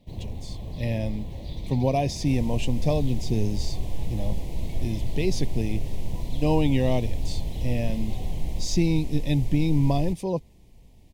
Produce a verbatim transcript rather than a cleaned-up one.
And from what I see, emotional intelligence is, you know, is basically knowing your audience and seeing and being mindful of